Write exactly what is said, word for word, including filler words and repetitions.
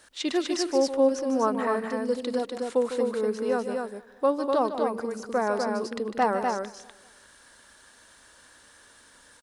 She took his forepaws in one hand and lifted up the forefinger of the other, while the dog wrinkled his brows and looked embarrassed.